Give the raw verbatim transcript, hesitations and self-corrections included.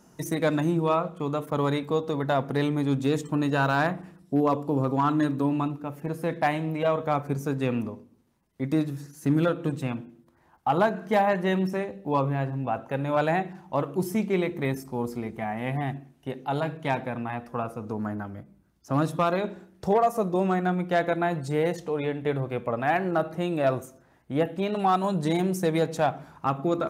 किसी का नहीं हुआ चौदह फरवरी को, तो बेटा अप्रैल में जो ज्येष्ठ होने जा रहा है वो आपको भगवान ने दो मंथ का फिर से टाइम दिया और कहा फिर से जेम दो। It is similar to GeM. अलग क्या है जेम से वो अभी आज हम बात करने वाले हैं, और उसी के लिए क्रैश कोर्स लेके आए हैं कि अलग क्या करना है थोड़ा सा दो महीना में। समझ पा रहे हो? थोड़ा सा दो महीना में क्या करना है, जेस्ट ओरिएंटेड होके पढ़ना है एंड नथिंग एल्स। यकीन मानो जेम से भी अच्छा आपको बता